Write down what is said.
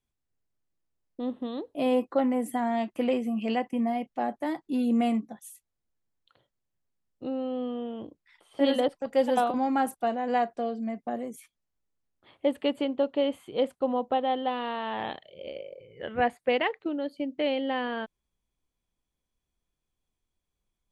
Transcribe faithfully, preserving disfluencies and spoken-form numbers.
Ujú. eh, con esa que le dicen gelatina de pata y mentas. Mm, sí, Pero la he siento que eso es escuchado. como más para la tos, me parece. Es que siento que es, es como para la eh, raspera que uno siente en la